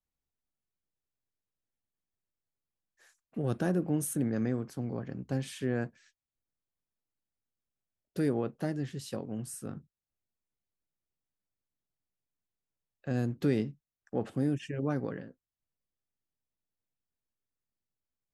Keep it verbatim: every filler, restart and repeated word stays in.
我待的公司里面没有中国人，但是对我待的是小公司。嗯，对，我朋友是外国人。